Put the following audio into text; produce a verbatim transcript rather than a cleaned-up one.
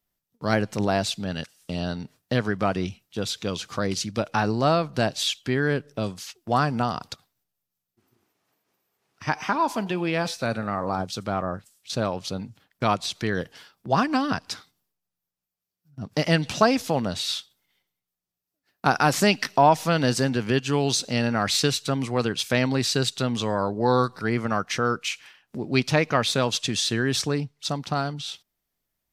right at the last minute, and everybody just goes crazy. But I love that spirit of why not? How, how often do we ask that in our lives about ourselves and God's Spirit? Why not? And playfulness. I think often as individuals and in our systems, whether it's family systems or our work or even our church, we take ourselves too seriously sometimes.